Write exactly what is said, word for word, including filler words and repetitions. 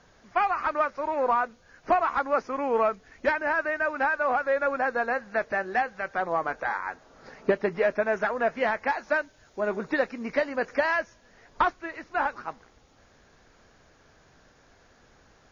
فرحا وسرورا فرحا وسرورا، يعني هذا يناول هذا وهذا يناول هذا، لذة لذة ومتاعا. يتنازعون فيها كأسا، وانا قلت لك ان كلمة كاس اصل اسمها الخمر.